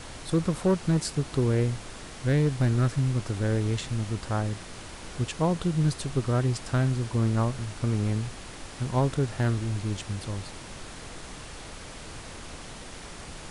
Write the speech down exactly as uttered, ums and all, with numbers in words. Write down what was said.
So the fortnight slipped away, varied by nothing but the variation of the tide, which altered Mister Peggotty's times of going out and coming in, and altered Ham's engagements also.